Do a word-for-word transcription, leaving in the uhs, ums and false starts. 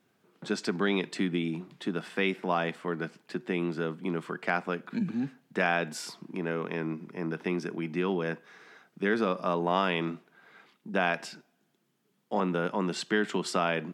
just to bring it to the to the faith life or the to things of, you know, for Catholic mm-hmm. dads, you know, and, and the things that we deal with, there's a, a line that on the on the spiritual side